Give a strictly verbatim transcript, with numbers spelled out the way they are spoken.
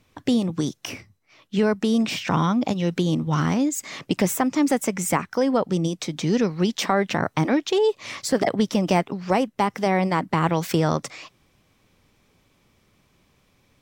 being weak. You're being strong and you're being wise, because sometimes that's exactly what we need to do to recharge our energy so that we can get right back there in that battlefield